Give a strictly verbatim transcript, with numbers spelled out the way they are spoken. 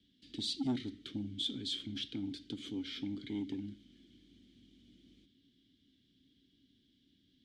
des Irrtums als vom Stand der Forschung reden.